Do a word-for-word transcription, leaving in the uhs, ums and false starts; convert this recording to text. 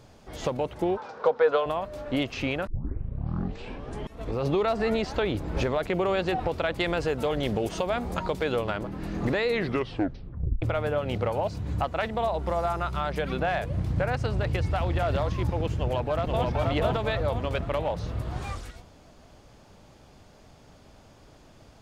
Sobotku, Kopědlno, Jičín. Za zdůraznění stojí, že vlaky budou jezdit po trati mezi Dolním Bousovem a Kopědlnem, kde je již dosud pravidelný provoz a trať byla oprodána A Ž D, které se zde chystá udělat další pokusnou laboratoř a výhledově i obnovit provoz.